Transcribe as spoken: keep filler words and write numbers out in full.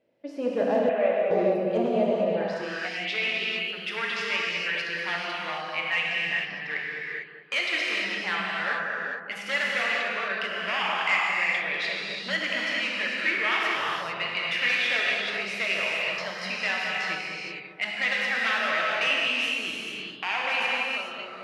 Received an undergraduate degree from Indiana University and a J D from Georgia State University College of Law in nineteen ninety-three. Interestingly, however, instead of going to work in the law after graduation, Linda continued her pre-law school employment in trade show industry sales until two thousand two, and credits her motto of A B C, always in clothing,